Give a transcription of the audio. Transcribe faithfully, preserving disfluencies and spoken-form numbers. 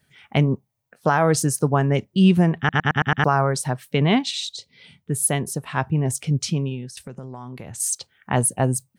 And flowers is the one that even as flowers have finished, the sense of happiness continues for the longest as, as